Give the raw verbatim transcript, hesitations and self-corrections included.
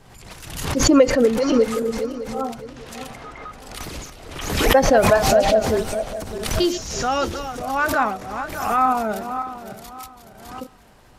The teammate's coming, the teammate's coming. That's up, that's up, that's up. He sucks. Oh, I got, I got.